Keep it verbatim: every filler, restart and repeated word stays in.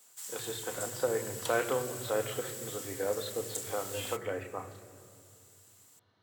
Es ist mit Anzeigen in Zeitungen und Zeitschriften sowie Werbespots im Fernsehen vergleichbar.